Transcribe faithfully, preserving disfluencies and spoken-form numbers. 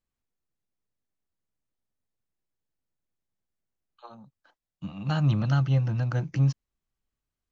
嗯，那你们那边的那个冰